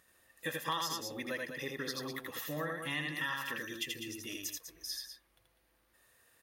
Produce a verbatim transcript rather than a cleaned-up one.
If possible, we'd like the papers a week before and after each of these dates, please.